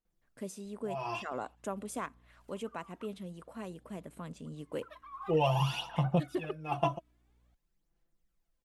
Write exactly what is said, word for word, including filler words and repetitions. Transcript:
可惜衣柜太小了，装不下，我就把它变成一块一块的放进衣柜。哇，天哪！